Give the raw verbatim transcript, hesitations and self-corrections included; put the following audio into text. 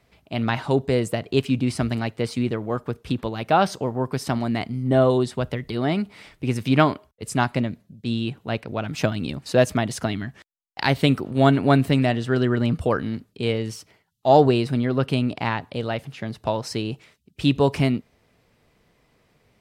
And my hope is that if you do something like this, you either work with people like us or work with someone that knows what they're doing. Because if you don't, it's not going to be like what I'm showing you. So that's my disclaimer. I think one one thing that is really, really important is always when you're looking at a life insurance policy, people can